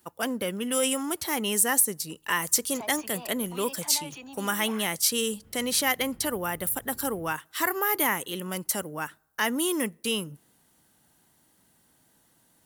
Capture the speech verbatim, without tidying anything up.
saƙon da miliyoyin mutane za su ji a cikin ɗan ƙanƙanin lokaci, kuma hanya ce ta nishaɗantarwa da faɗakarwa har ma da ilmantarwa. Aminuddin